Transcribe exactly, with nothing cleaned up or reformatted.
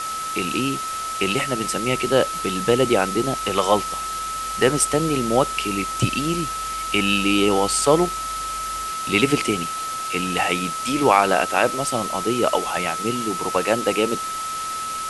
الايه اللي احنا بنسميها كده بالبلدي عندنا الغلطة. ده مستني الموكل التقيل اللي يوصله لليفل تاني، اللي هيديله على اتعاب مثلا قضية او هيعمل له بروباجندا جامد